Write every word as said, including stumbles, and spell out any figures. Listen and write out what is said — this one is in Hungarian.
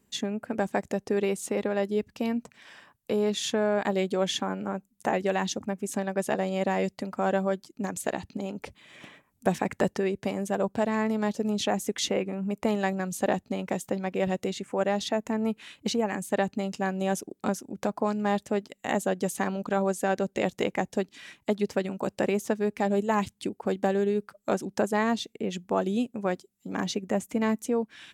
befektető részéről egyébként, és elég gyorsan a tárgyalásoknak viszonylag az elején rájöttünk arra, hogy nem szeretnénk befektetői pénzzel operálni, mert nincs rá szükségünk. Mi tényleg nem szeretnénk ezt egy megélhetési forrássá tenni, és jelen szeretnénk lenni az, az utakon, mert hogy ez adja számunkra hozzáadott értéket, hogy együtt vagyunk ott a résztvevőkkel, hogy látjuk, hogy belőlük az utazás és Bali, vagy egy másik desztináció